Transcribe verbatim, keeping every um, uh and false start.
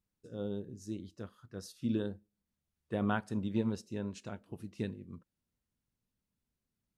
äh, sehe ich doch, dass viele der Märkte, in die wir investieren, stark profitieren eben.